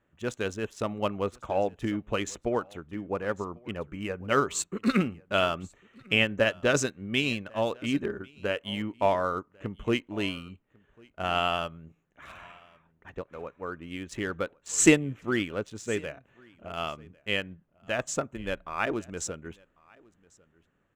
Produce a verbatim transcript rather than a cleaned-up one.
just as if someone was called to play sports or do whatever, you know, be a nurse. um, and that doesn't mean all either that you are completely, um, I don't know what word to use here, but sin-free. Let's just say that. Um, and that's something that I was misunderstood.